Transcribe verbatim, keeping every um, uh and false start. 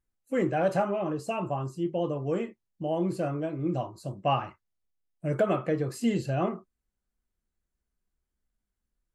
歡迎大家參加我哋三藩市播道會網上嘅五堂崇拜。我哋今日繼續思想